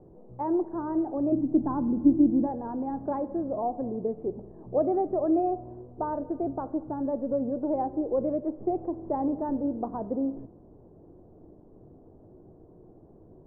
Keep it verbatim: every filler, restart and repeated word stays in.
M Khan उन्हें एक किताब लिखी थी जिसका नाम है क्राइसिस ऑफ लीडरशिप। ਉਹਦੇ ਵਿੱਚ ਉਹਨੇ ਭਾਰਤ ਤੇ ਪਾਕਿस्तान का जो युद्ध होया सी ਉਹਦੇ ਵਿੱਚ सिख सैनिकों की बहादुरी